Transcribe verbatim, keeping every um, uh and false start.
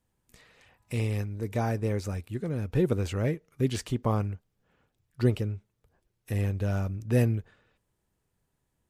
And the guy there's like, you're going to pay for this, right? They just keep on drinking. And um, then